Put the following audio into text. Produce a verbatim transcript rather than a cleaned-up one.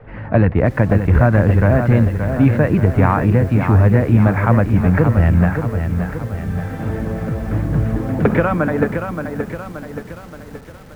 التي أكد اتخاذ إجراءات لفائدة عائلات شهداء ملحمة بن قردان.